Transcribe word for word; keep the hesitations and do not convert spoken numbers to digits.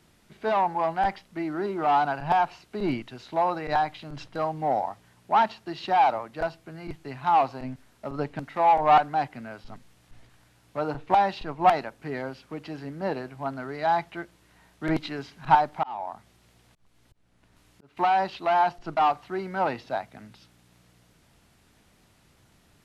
The film will next be rerun at half speed to slow the action still more. Watch the shadow just beneath the housing of the control rod mechanism, where the flash of light appears, which is emitted when the reactor reaches high power. The flash lasts about three milliseconds.